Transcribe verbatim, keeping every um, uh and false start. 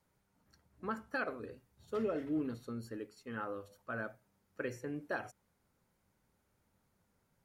Más tarde, solo algunos son seleccionados para presentarse.